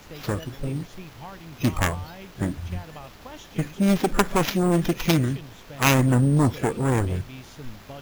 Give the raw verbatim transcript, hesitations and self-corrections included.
everything. Because if he is a professional entertainer, I am a most rarely.